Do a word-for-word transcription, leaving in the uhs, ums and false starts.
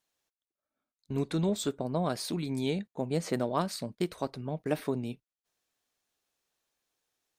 Nous tenons cependant à souligner combien ces droits sont étroitement plafonnés.